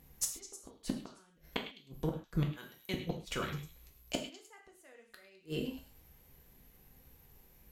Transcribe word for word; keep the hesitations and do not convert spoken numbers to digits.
It's difficult to find any black men in Wolf Terrain. In this episode of Gravy,